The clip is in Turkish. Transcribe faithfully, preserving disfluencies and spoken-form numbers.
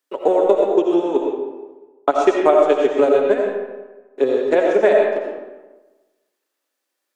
orada okuduğu aşık parçacıklarını e, tercüme ettim.